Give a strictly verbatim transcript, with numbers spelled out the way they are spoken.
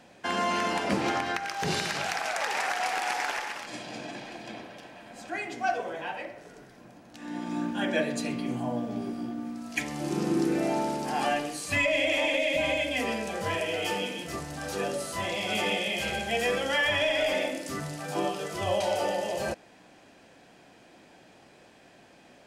Strange weather we're having. I better take you home. I'm singing in the rain, just singing in the rain, for the glory.